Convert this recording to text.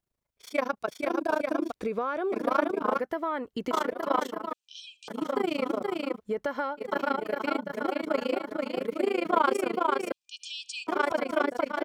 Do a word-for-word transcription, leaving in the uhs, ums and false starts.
ह्यः पश्यं दातुं त्रिवारं आगतवान् इति श्रुत्वा यतः